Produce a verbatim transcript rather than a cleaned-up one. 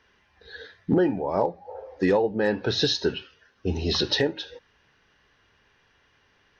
Meanwhile, the old man persisted in his attempt